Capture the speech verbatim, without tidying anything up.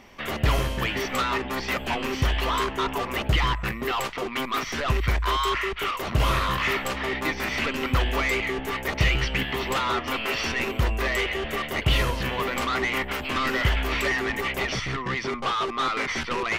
Don't waste mine, use your own supply. I only got enough for me, myself, and I. Why is it slipping away? It takes people's lives every single day. It kills more than money, murder, famine. It's the reason Bob Marley still ain't